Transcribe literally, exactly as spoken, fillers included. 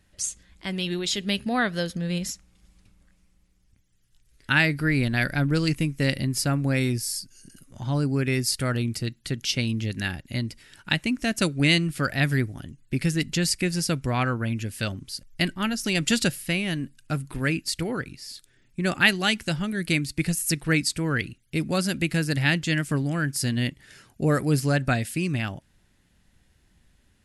And maybe we should make more of those movies. I agree, and I, I really think that in some ways Hollywood is starting to, to change in that. And I think that's a win for everyone because it just gives us a broader range of films. And honestly, I'm just a fan of great stories. You know, I like The Hunger Games because it's a great story. It wasn't because it had Jennifer Lawrence in it or it was led by a female.